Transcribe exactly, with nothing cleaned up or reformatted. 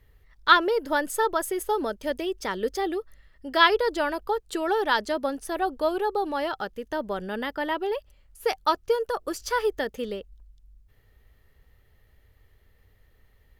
ଆମେ ଧ୍ୱଂସାବଶେଷ ମଧ୍ୟ ଦେଇ ଚାଲୁ ଚାଲୁ ଗାଇଡ ଜଣକ ଚୋଳ ରାଜବଂଶର ଗୌରବମୟ ଅତୀତ ବର୍ଣ୍ଣନା କଲାବେଳେ ସେ ଅତ୍ୟନ୍ତ ଉତ୍ସାହିତ ଥିଲେ।